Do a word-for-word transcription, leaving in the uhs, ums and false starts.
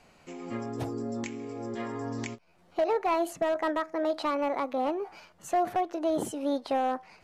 Hello guys, welcome back to my channel again. So for today's video,